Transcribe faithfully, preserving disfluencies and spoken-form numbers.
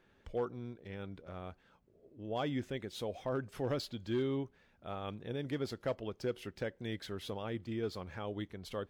important and uh, why you think it's so hard for us to do, um, and then give us a couple of tips or techniques or some ideas on how we can start.